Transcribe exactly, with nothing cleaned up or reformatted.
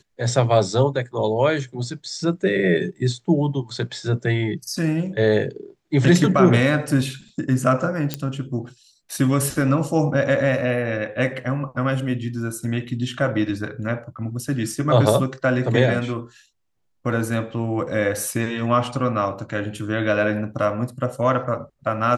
essa vazão tecnológica, você precisa ter estudo, você precisa ter Sim. é, infraestrutura. Equipamentos, exatamente. Então, tipo, se você não for. É, é, é, é, é uma- é umas medidas assim meio que descabidas, né? Porque, como você disse, se uma Aham, pessoa que está ali também acho. querendo, por exemplo, é, ser um astronauta, que a gente vê a galera indo para muito para fora, para a NASA.